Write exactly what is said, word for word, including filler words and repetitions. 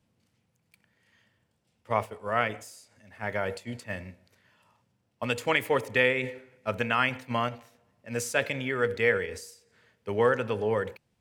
The prophet writes in Haggai two ten, "On the twenty-fourth day of the ninth month, in the second year of Darius, the word of the Lord